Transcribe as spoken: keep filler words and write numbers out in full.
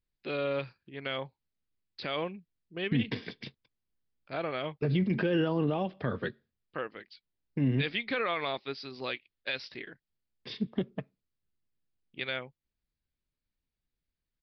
the, you know, tone, maybe? I don't know. If you can cut it on and off, perfect. Perfect. Mm-hmm. If you can cut it on and off, this is like S tier. You know?